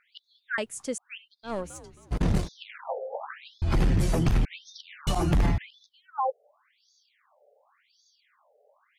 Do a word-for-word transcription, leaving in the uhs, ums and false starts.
likes to most.